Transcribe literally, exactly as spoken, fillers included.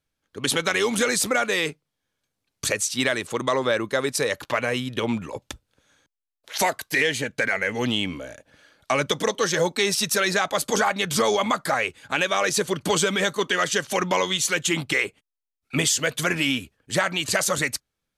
To bychom tady umřeli smrady. Předstírali fotbalové rukavice, jak padají domdlop. Fakt je, že teda nevoníme. Ale to proto, že hokejisti celý zápas pořádně dřou a makaj a neválej se furt po zemi jako ty vaše fotbalový slečinky. My jsme tvrdí, žádný třasořic.